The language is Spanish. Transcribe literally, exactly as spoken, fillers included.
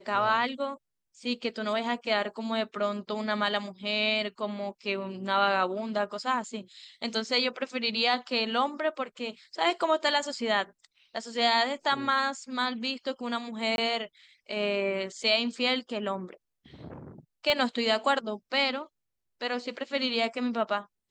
acaba Claro. algo, sí, que tú no vayas a quedar como de pronto una mala mujer, como que una vagabunda, cosas así. Entonces yo preferiría que el hombre, porque ¿sabes cómo está la sociedad? La sociedad está Sí, más mal visto que una mujer eh, sea infiel que el hombre. Que no estoy de acuerdo, pero, pero sí preferiría que mi papá.